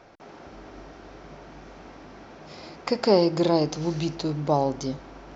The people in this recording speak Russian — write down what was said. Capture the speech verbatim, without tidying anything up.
какая играет в убитую балди